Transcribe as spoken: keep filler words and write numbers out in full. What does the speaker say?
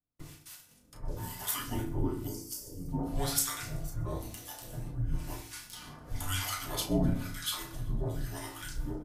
Soy muy pobre. ¿Cómo vas a estar emocionado? Incluye gente más joven, gente que sabe poco de qué va la película.